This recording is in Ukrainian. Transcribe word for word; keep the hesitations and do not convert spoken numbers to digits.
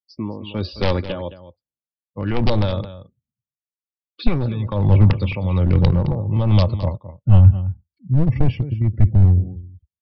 Ну, щось таке от улюблене. Взагалі ніколи може бути, що в мене улюблене. Ну, в мене немає такого. Ага. Ну, щось, що тобі, типу,